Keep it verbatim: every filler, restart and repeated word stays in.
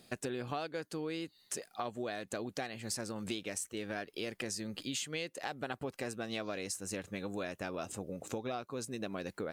hallgatóit a Vuelta után és a szezon végeztével érkezünk ismét. Ebben a podcastben javarészt azért még a Vueltával fogunk foglalkozni, de majd a következő